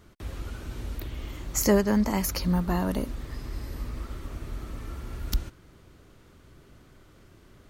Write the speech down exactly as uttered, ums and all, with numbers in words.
So don't ask him about it.